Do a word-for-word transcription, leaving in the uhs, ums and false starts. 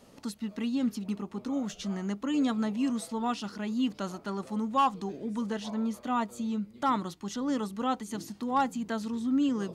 Хто з підприємців Дніпропетровщини не прийняв на віру слова шахраїв та зателефонував до облдержадміністрації. Там розпочали розбиратися в ситуації та зрозуміли,